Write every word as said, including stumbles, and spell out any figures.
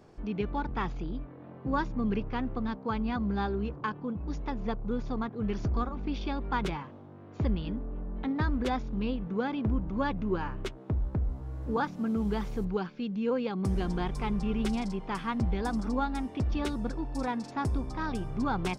dideportasi, U A S memberikan pengakuannya melalui akun Ustadz Zabdul Somad underscore official pada Senin, enam belas Mei dua ribu dua puluh dua. U A S mengunggah sebuah video yang menggambarkan dirinya ditahan dalam ruangan kecil berukuran satu kali dua meter.